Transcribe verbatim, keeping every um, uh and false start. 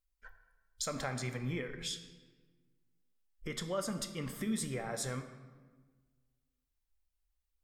sometimes even years. It wasn't enthusiasm